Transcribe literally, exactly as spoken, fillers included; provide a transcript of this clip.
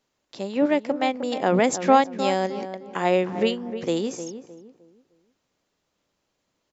Can you recommend me a restaurant near Irving Place?